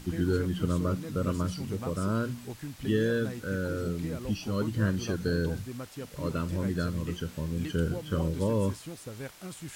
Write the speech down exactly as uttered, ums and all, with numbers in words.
وجود میتونن برن مشروب بخورن. یه پیشنهادی که همیشه به آدم ها میدن، حالا چه خانم چه چه آقا،